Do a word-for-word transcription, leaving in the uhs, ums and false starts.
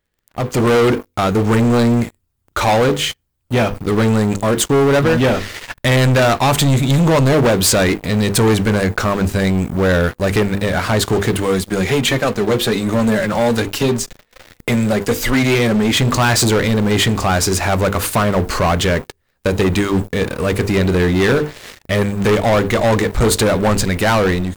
up the road, uh, the Ringling College. Yeah. The Ringling Art School or whatever. Yeah. And uh, often you can, you can go on their website, and it's always been a common thing where, like in, in high school, kids would always be like, hey, check out their website. You can go on there, and all the kids in like the three D animation classes or animation classes have like a final project that they do like at the end of their year, and they all get, all get posted at once in a gallery, and you